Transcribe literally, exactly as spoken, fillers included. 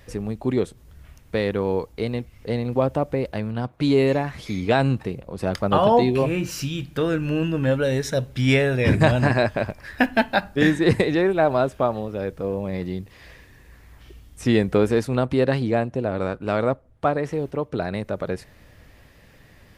Es muy curioso. Pero en el, en el Guatapé hay una piedra gigante. O sea, cuando ah, te digo... Ok, sí, todo el mundo me habla de esa piedra, hermano. Sí, sí, ella es la más famosa de todo Medellín. Sí, entonces es una piedra gigante, la verdad. La verdad parece otro planeta, parece.